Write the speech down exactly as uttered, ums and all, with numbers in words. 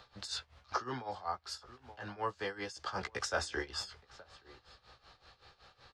grew mohawks, and wore various punk accessories.